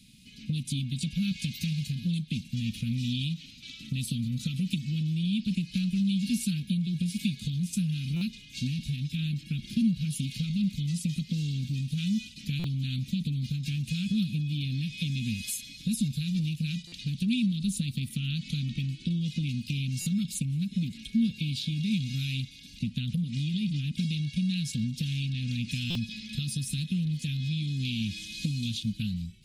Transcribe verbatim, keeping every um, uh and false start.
ว่าจีนเป็นเจ้าภาพจัดการแข่งขันโอลิมปิกในครั้งนี้ในส่วนของข่าวธุรกิจวันนี้ไปติดตามกรณียุทธศาสตร์อินโดแปซิฟิกของสหรัฐและแผนการปรับขึ้นภาษีคาร์บอนของสิงคโปร์รวมทั้งการลงนามข้อตกลงทางการค้าระหว่างอินเดียและเอมิเรตส์และส่งท้ายวันนี้ครับแบตเตอรี่มอเตอร์ไซค์ไฟฟ้ากลายมาเป็นตัวเปลี่ยนเกมสำหรับสิ่งนักบิดทั่วเอเชียได้อย่างไรติดตามทั้งหมดนี้และอีกหลายประเด็นที่น่าสนใจในรายการข่าวสดสายตรงจาก วี โอ เอ ที่วอชิงตัน